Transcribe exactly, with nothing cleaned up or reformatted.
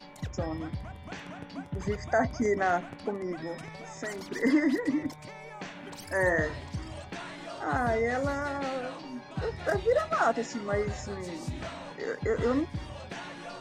Zona. Inclusive tá aqui na, comigo, sempre. É. Ah, e ela... É vira-lata, assim, mas assim, eu, eu, eu não...